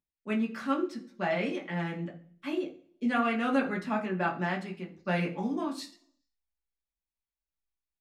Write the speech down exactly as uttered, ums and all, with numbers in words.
When you come to play, and I, you know, I know that we're talking about magic and play almost